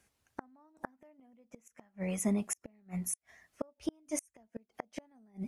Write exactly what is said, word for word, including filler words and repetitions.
Among other noted discoveries and experiments, Vulpian discovered adrenaline